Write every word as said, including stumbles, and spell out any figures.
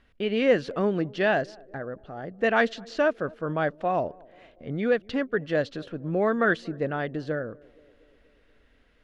"It is only just," I replied, "that I should suffer for my fault, and you have tempered justice with more mercy than I deserve."